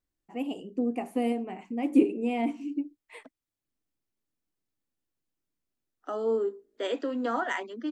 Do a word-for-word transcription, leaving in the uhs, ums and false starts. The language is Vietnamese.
phải hẹn tôi cà phê mà nói chuyện nha. Ừ, để tôi nhớ lại những cái